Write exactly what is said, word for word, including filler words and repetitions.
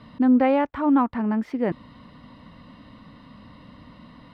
नों दाया टाउनाव थांनांसिगोन।